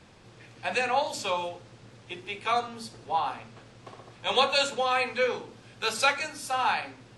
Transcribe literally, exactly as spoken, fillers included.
And then also, it becomes wine. And what does wine do? The second sign